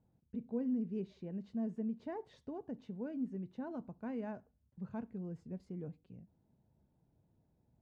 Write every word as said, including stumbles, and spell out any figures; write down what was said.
прикольные вещи. Я начинаю замечать что-то, чего я не замечала, пока я выхаркивала из себя все легкие.